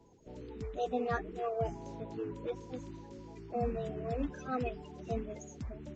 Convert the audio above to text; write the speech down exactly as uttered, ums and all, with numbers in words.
They did not know what to do. This is only one comic in this book.